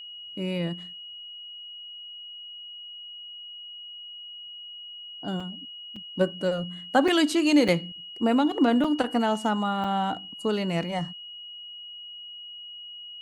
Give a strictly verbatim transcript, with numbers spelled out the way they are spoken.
Iya. Eh, betul. Tapi lucu gini deh. Memang kan Bandung terkenal sama kulinernya.